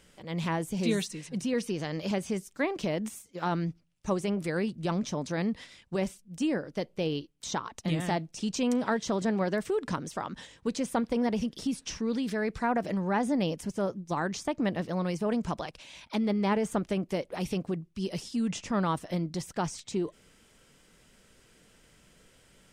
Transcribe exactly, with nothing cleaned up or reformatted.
and has his deer season. Deer season has his grandkids um, posing very young children with deer that they shot and yeah. said, teaching our children where their food comes from, which is something that I think he's truly very proud of and resonates with a large segment of Illinois' voting public. And then that is something that I think would be a huge turnoff and disgust to